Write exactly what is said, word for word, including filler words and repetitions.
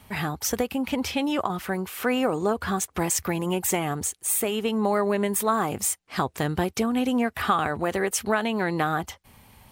help so they can continue offering free or low-cost breast screening exams, saving more women's lives. Help them by donating your car, whether it's running or not.